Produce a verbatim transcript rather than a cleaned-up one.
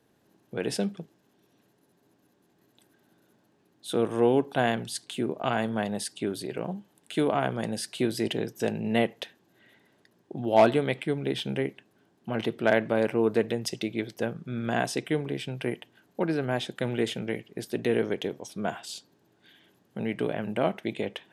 Very simple. So rho times Qi minus Q zero. Qi minus Q zero is the net volume accumulation rate multiplied by rho, the density, gives the mass accumulation rate. What is the mass accumulation rate? Is the derivative of mass. When we do m dot, we get